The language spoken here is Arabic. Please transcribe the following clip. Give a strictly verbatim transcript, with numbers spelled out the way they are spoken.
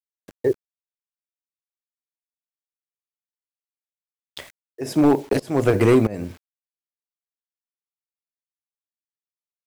اسمه اسمه ذا جراي مان.